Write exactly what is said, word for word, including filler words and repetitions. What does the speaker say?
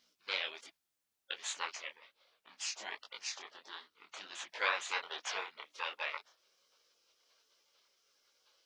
Now with it, and the sledgehammer, and struck and struck again until the surprised animal turned and fell back.